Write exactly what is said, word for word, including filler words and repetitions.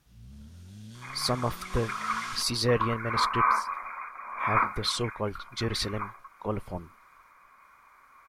Some of the Caesarean manuscripts have the so-called Jerusalem colophon.